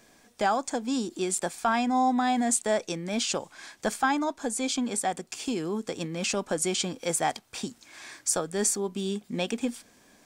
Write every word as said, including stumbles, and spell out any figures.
Delta V is the final minus the initial. The final position is at Q, the initial position is at P. So this will be negative